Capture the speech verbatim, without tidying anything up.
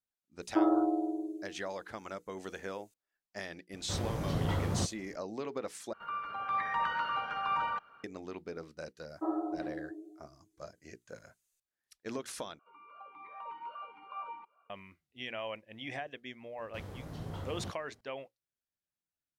the tower as y'all are coming up over the hill, and in slow-mo you can see a little bit of flash in a little bit of that uh, that air, uh, but it uh, it looked fun. Um, you know, and, and you had to be more like you. Those cars don't